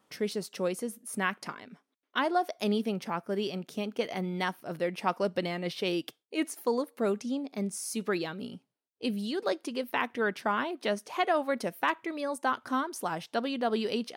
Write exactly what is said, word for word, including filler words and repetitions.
Trisha's Choice is snack time. I love anything chocolatey and can't get enough of their chocolate banana shake. It's full of protein and super yummy. If you'd like to give Factor a try, just head over to factormeals.com slash WWH